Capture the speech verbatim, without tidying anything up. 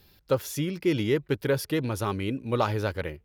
تفصیل کے لیے پطرس کے مضامین ملاحظہ کریں۔